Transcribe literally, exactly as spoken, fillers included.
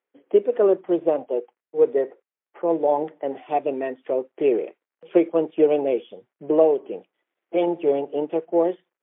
is typically presented with a prolonged and heavy menstrual period, frequent urination, bloating, pain during intercourse,